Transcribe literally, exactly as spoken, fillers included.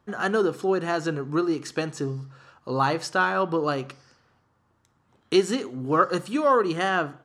I know that Floyd has a really expensive lifestyle, but like, is it worth? If you already have